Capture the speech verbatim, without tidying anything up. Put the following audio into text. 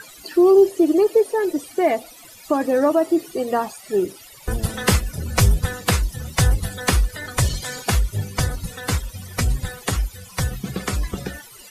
truly significant step for the robotics industry.